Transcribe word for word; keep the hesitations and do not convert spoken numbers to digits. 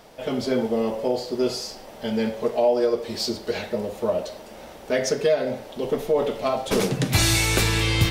Comes in, we're going to upholster this and then put all the other pieces back on the front. Thanks again. Looking forward to part two.